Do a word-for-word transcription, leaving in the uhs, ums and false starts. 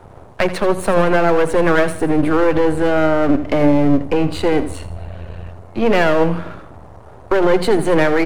I told someone that I was interested in Druidism and ancient, you know, religions and everything.